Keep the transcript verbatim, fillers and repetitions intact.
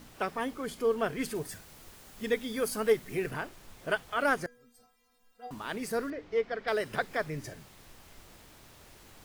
तपाईको स्टोरमा रिस उठ्छ किनकि यो सधैँ भिडभाड र अराजक हुन्छ र मानिसहरूले एकअर्कालाई धक्का दिन्छन्।